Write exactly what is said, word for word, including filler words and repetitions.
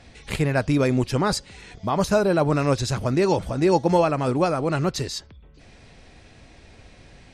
generativa y mucho más. Vamos a darle las buenas noches a Juan Diego. Juan Diego, ¿cómo va la madrugada? Buenas noches.